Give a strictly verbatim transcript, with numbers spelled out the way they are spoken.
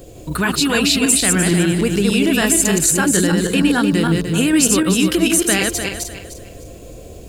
Graduation ceremony with the University of Sunderland in London. Here is what you can expect.